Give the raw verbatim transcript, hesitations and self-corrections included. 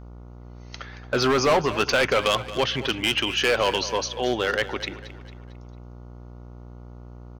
As a result of the takeover, Washington Mutual shareholders lost all their equity.